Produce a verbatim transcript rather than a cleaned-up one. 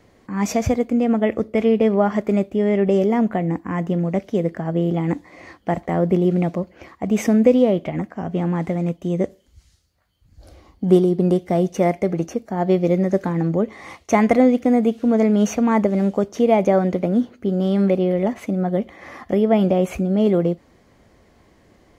ആശാശരത്തിൻ്റെ മകൾ ഉത്തരയുടെ വിവാഹത്തിനെത്തിയവരുടെ എല്ലാം കണ്ണ് ആദ്യം മുടക്കിയത് കാവ്യയിലാണ്. ഭർത്താവ് ദിലീപിനൊപ്പം അതിസുന്ദരിയായിട്ടാണ് കാവ്യ മാധവൻ എത്തിയത്. ദിലീപിൻ്റെ കൈ ചേർത്ത് പിടിച്ച് കാവ്യ വരുന്നത് കാണുമ്പോൾ ചന്ദ്രനുദിക്കുന്ന ദിക്കു മുതൽ മീശമാധവനും കൊച്ചി രാജാവും തുടങ്ങി പിന്നെയും വരെയുള്ള സിനിമകൾ റീവൈൻഡായി സിനിമയിലൂടെ